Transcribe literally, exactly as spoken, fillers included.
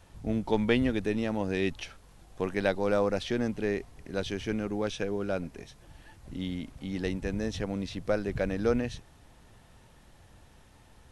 un convenio que teníamos de hecho, porque la colaboración entre la Asociación Uruguaya de Volantes y, y la Intendencia Municipal de Canelones